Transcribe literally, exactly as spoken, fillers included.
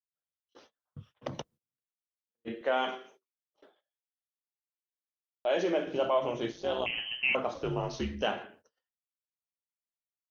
Eli esimerkkitapaus on siis sellainen, tarkastellaan sitä,